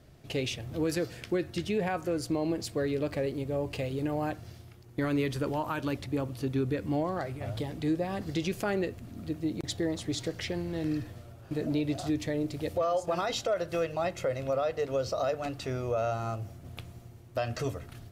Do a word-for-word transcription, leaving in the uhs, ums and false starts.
Was there, were, did you have those moments where you look at it and you go, okay, you know what, you're on the edge of that wall, I'd like to be able to do a bit more, I, I can't do that? Did you find that, did you experience restriction and that needed to do training to get Well, when I started doing my training, what I did was I went to um, Vancouver.